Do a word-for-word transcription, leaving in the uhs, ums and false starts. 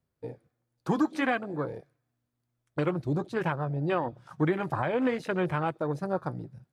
도둑질하는 거예요. 여러분, 도둑질 당하면요, 우리는 바이올레이션을 당했다고 생각합니다.